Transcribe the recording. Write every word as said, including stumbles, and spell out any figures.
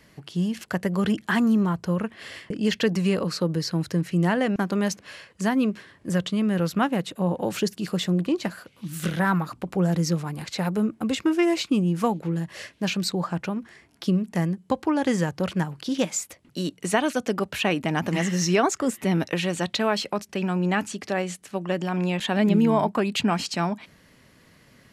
W kategorii animator jeszcze dwie osoby są w tym finale. Natomiast zanim zaczniemy rozmawiać o, o wszystkich osiągnięciach w ramach popularyzowania, chciałabym, abyśmy wyjaśnili w ogóle naszym słuchaczom, kim ten popularyzator nauki jest. I zaraz do tego przejdę. Natomiast w związku z tym, że zaczęłaś od tej nominacji, która jest w ogóle dla mnie szalenie miłą okolicznością,